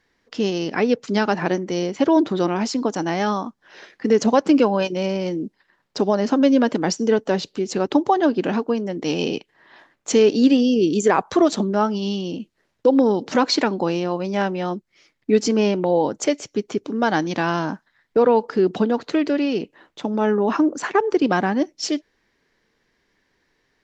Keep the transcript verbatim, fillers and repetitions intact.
이렇게 아예 분야가 다른데 새로운 도전을 하신 거잖아요. 근데 저 같은 경우에는 저번에 선배님한테 말씀드렸다시피 제가 통번역 일을 하고 있는데 제 일이 이제 앞으로 전망이 너무 불확실한 거예요. 왜냐하면 요즘에 뭐 챗지피티뿐만 아니라 여러 그 번역 툴들이 정말로 한, 사람들이 말하는